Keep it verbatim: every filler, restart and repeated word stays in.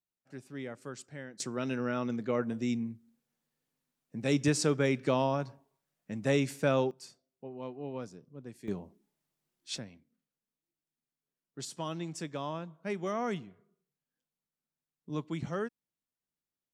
Chapter three, our first parents are running around in the Garden of Eden, and they disobeyed God, and they felt, what, what, what was it? What did they feel? Shame. Responding to God, hey, where are you? Look, we heard